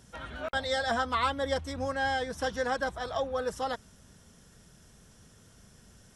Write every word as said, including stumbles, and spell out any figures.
إلى الأهم عامر يتيم هنا يسجل هدف الأول لصالح